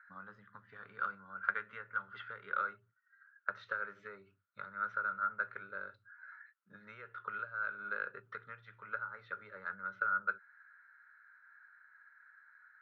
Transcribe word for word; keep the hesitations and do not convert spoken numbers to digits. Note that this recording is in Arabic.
ما هو لازم يكون فيها إيه آي، ما هو الحاجات ديّة لو ما فيش فيها إيه آي هتشتغل إزاي؟ يعني مثلًا عندك ال ديّة كلّها ال التكنولوجي كلّها عايشة بيها، يعني مثلًا عندك